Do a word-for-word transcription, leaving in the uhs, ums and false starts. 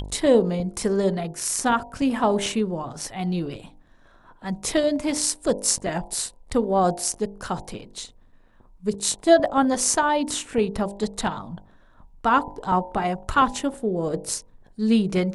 determined to learn exactly how she was anyway, and turned his footsteps towards the cottage, which stood on a side street of the town, backed up by a patch of woods leading